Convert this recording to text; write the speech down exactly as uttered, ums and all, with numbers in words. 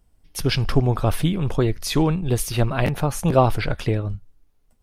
Zwischen Tomographie und Projektion lässt sich am einfachsten grafisch erklären.